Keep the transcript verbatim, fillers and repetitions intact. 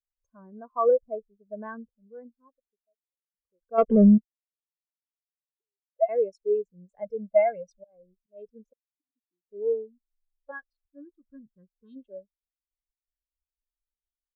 time the hollow places of the mountain were inhabited by goblins. Various reasons and in various ways made himself easy to all, but the little princess dangerous.